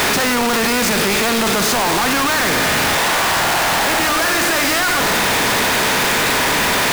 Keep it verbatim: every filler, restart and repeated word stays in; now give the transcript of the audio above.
tell you what it is at the end of the song. Are you ready? If you're ready, say yeah.